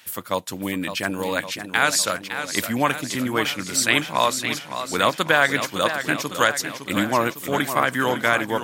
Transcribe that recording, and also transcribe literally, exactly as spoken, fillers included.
difficult to win a general election. As such, if you want a continuation of the same policies, without the baggage, without the potential threats, and you want a forty-five-year-old guy to go up